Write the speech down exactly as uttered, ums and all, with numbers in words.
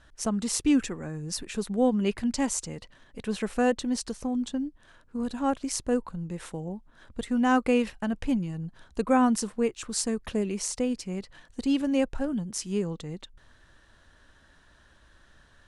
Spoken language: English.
Some dispute arose, which was warmly contested. It was referred to Mister Thornton, who had hardly spoken before, but who now gave an opinion, the grounds of which were so clearly stated that even the opponents yielded.